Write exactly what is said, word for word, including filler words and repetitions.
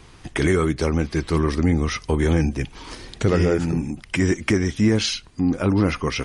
que leo habitualmente todos los domingos, obviamente, Te lo agradezco. Eh, que, que decías algunas cosas.